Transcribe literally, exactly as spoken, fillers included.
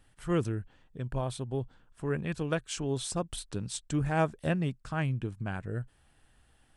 further impossible for an intellectual substance to have any kind of matter,